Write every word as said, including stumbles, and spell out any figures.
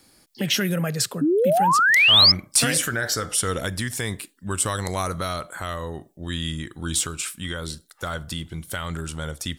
make sure you go to my Discord, be friends. Um, tease right. for next episode. I do think we're talking a lot about how we research. You guys dive deep in founders of N F T